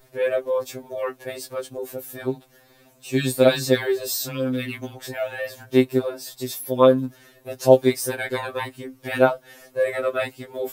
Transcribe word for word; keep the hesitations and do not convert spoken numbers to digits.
Read about your war and peace much more fulfilled. Choose those areas. There's so many books out there. It's ridiculous. Just find the topics that are going to make you better, that are going to make you more